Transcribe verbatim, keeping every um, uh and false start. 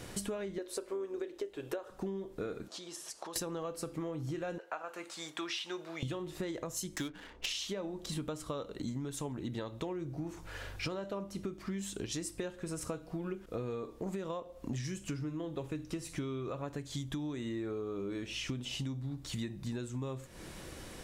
L'histoire, il y a tout simplement une nouvelle quête d'Archon euh, qui concernera tout simplement Yelan, Arataki, Ito, Shinobu, Yanfei ainsi que Xiao qui se passera, il me semble, eh bien, dans le gouffre. J'en attends un petit peu plus, j'espère que ça sera cool, euh, on verra. Juste je me demande en fait qu'est-ce que Arataki, Ito et euh, Shinobu qui viennent d'Inazuma